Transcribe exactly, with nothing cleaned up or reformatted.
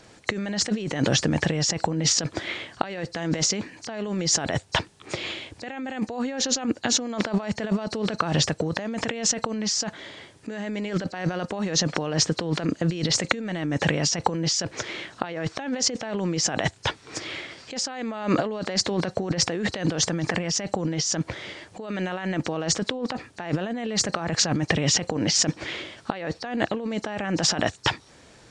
kymmenestä viiteentoista metriä sekunnissa, ajoittain vesi- tai lumisadetta. Perämeren pohjoisosa suunnaltaan vaihtelevaa tuulta kahdesta kuuteen metriä sekunnissa, myöhemmin iltapäivällä pohjoisen puolesta tuulta viidestä kymmeneen metriä sekunnissa, ajoittain vesi- tai lumisadetta. Ja Saimaa luoteistuulta kuudesta yhteentoista metriä sekunnissa, huomenna lännen puolesta tuulta päivällä neljästä kahdeksaan metriä sekunnissa, ajoittain lumi- tai räntäsadetta.